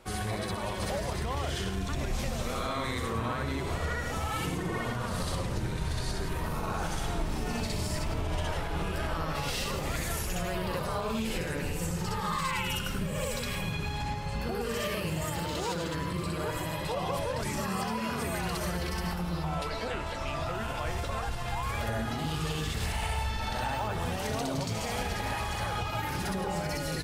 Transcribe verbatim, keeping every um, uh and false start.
Oh my god! Allow me to remind you. Restrained of all theories and time. Good things come to children who do not have tools. Oh, is that to be heard by